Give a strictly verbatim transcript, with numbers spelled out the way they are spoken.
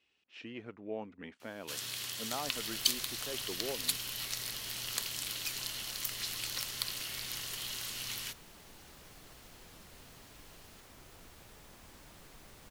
She had warned me fairly, and I had refused to take the warning.